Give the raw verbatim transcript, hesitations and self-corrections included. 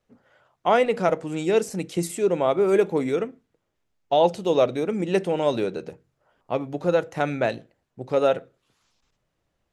Aynı karpuzun yarısını kesiyorum abi, öyle koyuyorum. altı dolar diyorum, millet onu alıyor dedi. Abi bu kadar tembel, bu kadar